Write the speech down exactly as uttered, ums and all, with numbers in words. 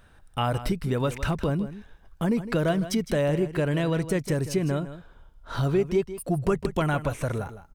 आर्थिक व्यवस्थापन आणि करांची तयारी करण्यावरच्या चर्चेनं हवेत एक कुबटपणा पसरला.